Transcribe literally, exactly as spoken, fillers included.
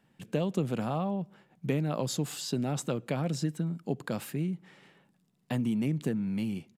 vertelt een verhaal bijna alsof ze naast elkaar zitten op café en die neemt hem mee.